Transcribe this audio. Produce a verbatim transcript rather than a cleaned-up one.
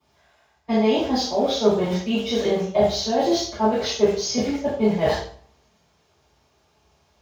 Her name has also been featured in the absurdist comic strip Zippy the Pinhead.